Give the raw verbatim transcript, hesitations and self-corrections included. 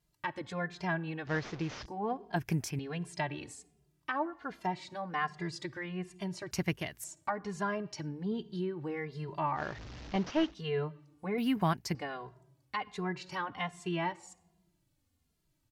at the Georgetown University School of Continuing Studies. Our professional master's degrees and certificates are designed to meet you where you are and take you where you want to go. At Georgetown S C S,